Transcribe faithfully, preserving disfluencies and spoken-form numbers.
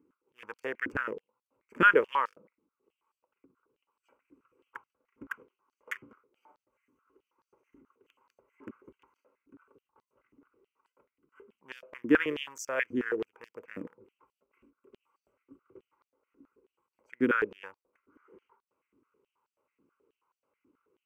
with a paper towel. It's kind of hard. Yep, I'm getting the inside here with a paper towel. It's a good idea.